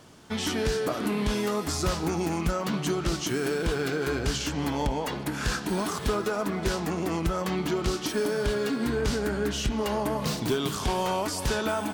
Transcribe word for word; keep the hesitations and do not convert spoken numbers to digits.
من میاد زبونم جلو چشما، وقت دادم گمونم جلو چشما. دل خواست دلم